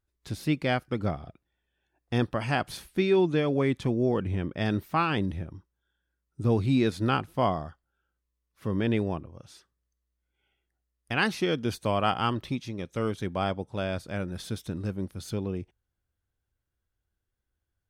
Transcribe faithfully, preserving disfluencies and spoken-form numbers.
to seek after God and perhaps feel their way toward him and find him, though he is not far from any one of us. And I shared this thought. I, I'm teaching a Thursday Bible class at an assisted living facility.